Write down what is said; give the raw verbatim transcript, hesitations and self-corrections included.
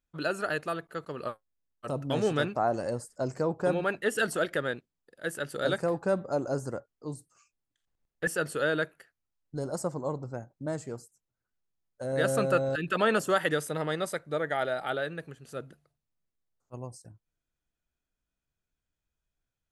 الازرق هيطلع لك كوكب الارض. طب ماشي، طب عموما تعالى يا اسطى، الكوكب عموما اسال سؤال كمان. اسال سؤالك. الكوكب الازرق، اصبر. اسال سؤالك. للاسف الارض فعلا. ماشي يا اسطى. يا اسطى انت آه... انت ماينس واحد يا اسطى، انا هماينسك درجه على على انك مش مصدق. خلاص يعني.